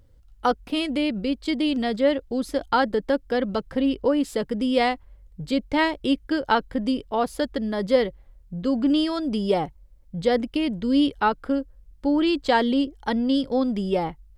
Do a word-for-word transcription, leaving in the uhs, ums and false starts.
अक्खें दे बिच्च दी नजर उस हद्द तक्कर बक्खरी होई सकदी ऐ जित्थै इक अक्ख दी औसत नजर दुगनी होंदी ऐ जद् के दूई अक्ख पूरी चाल्ली अन्नी होंदी ऐ।